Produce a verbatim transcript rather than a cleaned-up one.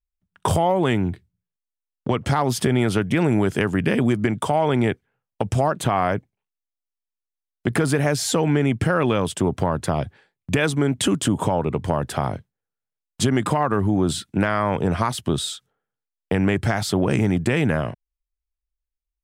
calling what Palestinians are dealing with every day. We've been calling it apartheid because it has so many parallels to apartheid. Desmond Tutu called it apartheid. Jimmy Carter, who is now in hospice and may pass away any day now,